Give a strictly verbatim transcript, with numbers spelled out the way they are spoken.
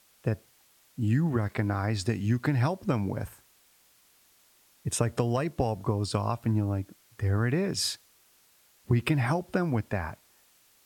that you recognize that you can help them with. It's like the light bulb goes off and you're like, there it is. We can help them with that.